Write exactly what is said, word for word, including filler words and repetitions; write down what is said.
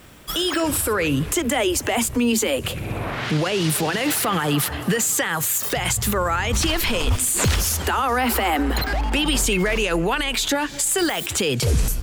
Eagle three, today's best music. Wave one oh five, the South's best variety of hits. Star F M, B B C Radio one Extra, selected.